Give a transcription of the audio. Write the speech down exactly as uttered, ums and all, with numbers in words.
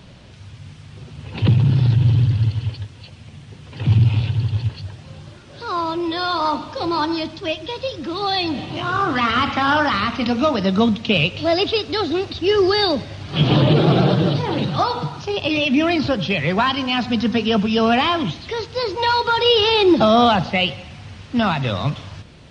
Oh, no. Come on, you twit. Get it going. All right, all right. It'll go with a good kick. Well, if it doesn't, you will. Hurry up. See, if you're in such a hurry, why didn't you ask me to pick you up at your house? Because there's nobody in. Oh, I say. No, I don't.